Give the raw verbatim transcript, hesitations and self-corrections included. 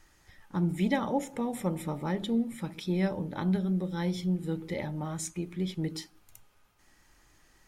Am Wiederaufbau von Verwaltung, Verkehr und anderen Bereichen wirkte er maßgeblich mit.